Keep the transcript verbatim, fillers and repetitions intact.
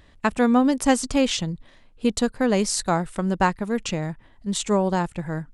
After a moment's hesitation, he took her lace scarf from the back of her chair and strolled after her.